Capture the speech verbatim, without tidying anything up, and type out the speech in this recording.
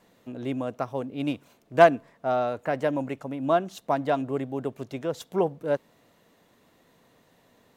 lima tahun ini. Dan uh, kerajaan memberi komitmen sepanjang dua ribu dua puluh tiga sepuluh uh,